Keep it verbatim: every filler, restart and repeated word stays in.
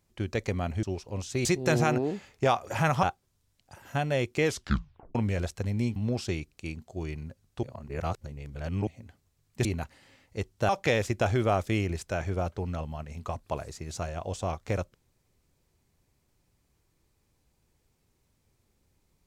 tekemään hyvyys on siinä. Sitten hän, ja hän, hän ei keskity mun mielestäni niin musiikkiin kuin on nuihin. Ja siinä, että hakee sitä hyvää fiilistä ja hyvää tunnelmaa niihin kappaleisiinsa ja osaa kertoa.